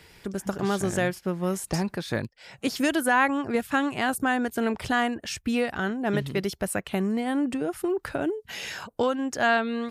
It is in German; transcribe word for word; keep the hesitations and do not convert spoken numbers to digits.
Du bist doch immer so selbstbewusst. Dankeschön. Ich würde sagen, wir fangen erstmal mit so einem kleinen Spiel an, damit mhm. wir dich besser kennenlernen dürfen können. Und ähm,